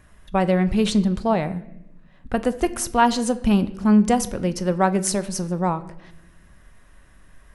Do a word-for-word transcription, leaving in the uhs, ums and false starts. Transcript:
by their impatient employer, but the thick splashes of paint clung desperately to the rugged surface of the rock,